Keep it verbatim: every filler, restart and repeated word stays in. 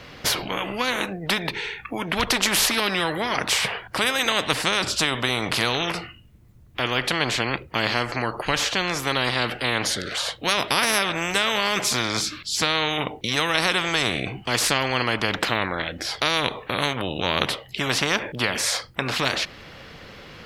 So, uh, what did what did you see on your watch? Clearly not the first two being killed. I'd like to mention, I have more questions than I have answers. Well, I have no answers, so you're ahead of me. I saw one of my dead comrades. Oh, oh, what? He was here? Yes. In the flesh?